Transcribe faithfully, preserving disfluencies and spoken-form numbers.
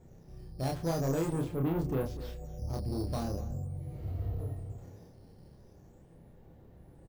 That's why the lasers for these discs are blue-violet.